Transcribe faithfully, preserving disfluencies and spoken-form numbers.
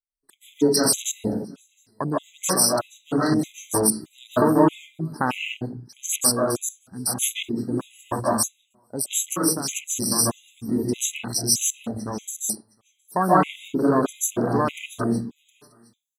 On the side, finally,